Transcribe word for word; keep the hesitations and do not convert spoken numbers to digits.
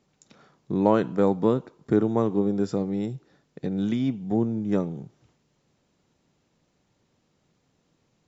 Lloyd Valberg Perumal Govindaswamy and Lee Boon Yang